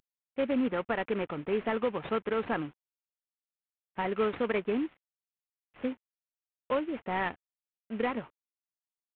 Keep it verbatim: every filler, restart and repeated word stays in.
He venido para que me contéis algo vosotros a mí. ¿Algo sobre James? Sí. Hoy está raro.